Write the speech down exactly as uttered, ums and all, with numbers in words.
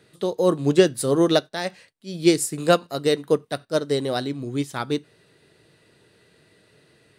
तो और मुझे ज़रूर लगता है कि ये सिंघम अगेन को टक्कर देने वाली मूवी साबित